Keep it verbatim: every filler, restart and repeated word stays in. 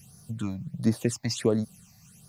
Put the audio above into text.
de d'effets spéciaux